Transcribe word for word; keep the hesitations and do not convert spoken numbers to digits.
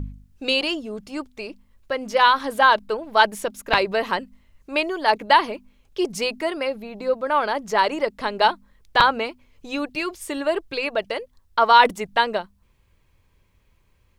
ਮੇਰੇ ਯੂਟਿਊਬ 'ਤੇ ਪੰਜਾਹ ਹਜ਼ਾਰ ਤੋਂ ਵੱਧ ਸਬਸਕ੍ਰਾਈਬਰ ਹਨ। ਮੈਨੂੰ ਲੱਗਦਾ ਹੈ ਕੀ ਜੇਕਰ ਮੈਂ ਵੀਡੀਓ ਬਣਾਉਣਾ ਜਾਰੀ ਰੱਖਾਂਗਾ, ਤਾਂ ਮੈਂ "YouTube silver play button" award ਜਿੱਤਾਂਗਾ।